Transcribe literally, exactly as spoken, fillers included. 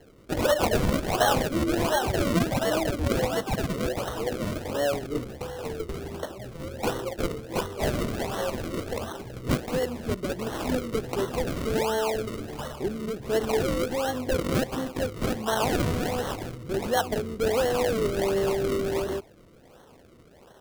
Voy a aprender.